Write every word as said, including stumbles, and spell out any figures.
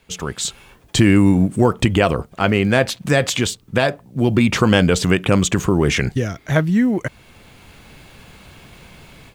districts to work together. I mean, that's that's just that will be tremendous if it comes to fruition. Yeah. Have you